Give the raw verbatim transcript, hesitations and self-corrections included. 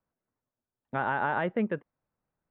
I I I think that